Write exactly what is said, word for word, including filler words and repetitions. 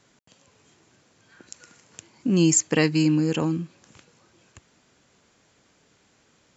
неисправимый рон